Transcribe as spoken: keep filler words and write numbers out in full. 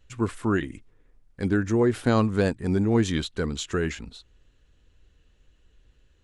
were free, and their joy found vent in the noisiest demonstrations.